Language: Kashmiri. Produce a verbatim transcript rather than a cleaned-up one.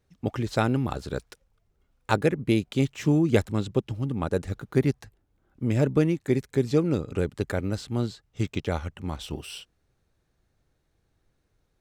مخلصانہٕ معذرت! اگر بییہِ کینٛہہ چُھ یتھ منٛز بہٕ تُہند مدتھ ہیٚکہٕ کٔرتھ، مہربٲنی کٔرتھ کٔرزیٚو نہٕ رٲبطہٕ کرنس منٛز ہچکچاہٹ محسوس ۔